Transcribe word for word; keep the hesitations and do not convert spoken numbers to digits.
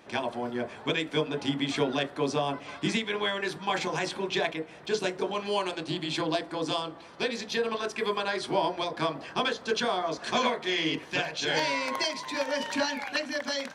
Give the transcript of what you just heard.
California, where they filmed the T V show Life Goes On. He's even wearing his Marshall High School jacket, just like the one worn on the T V show Life Goes On. Ladies and gentlemen, let's give him a nice warm welcome. I'm Mister Charles Corky Thatcher. Hey, thanks, Joe. Thanks, John. Thanks, everybody.